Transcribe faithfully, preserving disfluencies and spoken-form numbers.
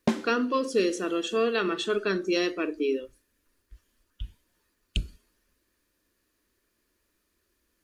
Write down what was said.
Campos se desarrolló la mayor cantidad de partidos.